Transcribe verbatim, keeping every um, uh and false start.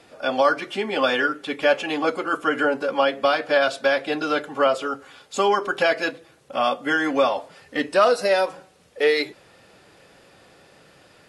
a large accumulator to catch any liquid refrigerant that might bypass back into the compressor, so we're protected uh, very well. It does have a